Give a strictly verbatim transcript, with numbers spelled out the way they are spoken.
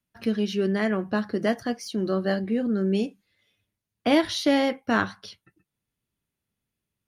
Parc régional en parc d'attractions d'envergure nommé Hershey Park.